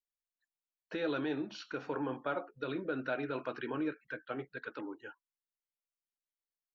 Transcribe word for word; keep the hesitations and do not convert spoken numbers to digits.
Té elements que formen part de l'Inventari del Patrimoni Arquitectònic de Catalunya.